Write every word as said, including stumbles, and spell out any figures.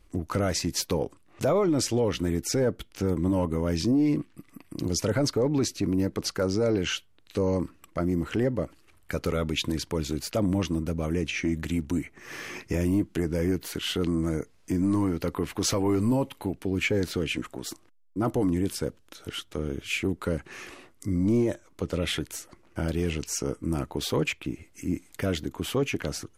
украсить стол. Довольно сложный рецепт, много возни. В Астраханской области мне подсказали, что помимо хлеба, который обычно используется, там можно добавлять еще и грибы. И они придают совершенно иную такую вкусовую нотку. Получается очень вкусно. Напомню рецепт, что щука не потрошится, а режется на кусочки. И каждый кусочек